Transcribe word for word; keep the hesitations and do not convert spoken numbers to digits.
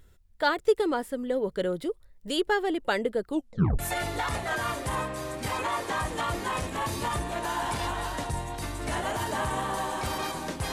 కార్తీక మాసంలో ఒకరోజు, దీపావళి పండుగకు